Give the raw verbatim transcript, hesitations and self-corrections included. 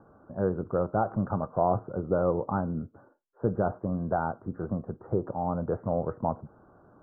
areas of growth, that can come across as though I'm suggesting that teachers need to take on additional responsibility.